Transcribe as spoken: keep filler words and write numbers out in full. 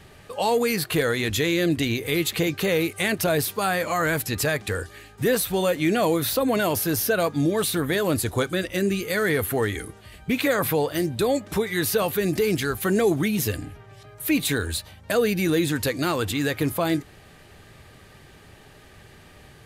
Always carry a J M D H K K anti-spy R F detector. This will let you know if someone else has set up more surveillance equipment in the area for you. Be careful and don't put yourself in danger for no reason. Features: L E D laser technology that can find